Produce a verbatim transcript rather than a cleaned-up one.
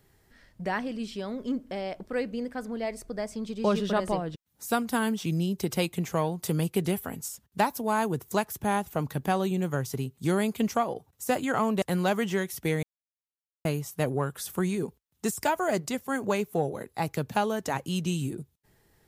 da religião, é, proibindo que as mulheres pudessem dirigir, Hoje já por exemplo. Pode. Sometimes you need to take control to make a difference. That's why with FlexPath from Capella University, you're in control. Set your own and leverage your experience in a pace that works for you. Discover a different way forward at capella dot e d u.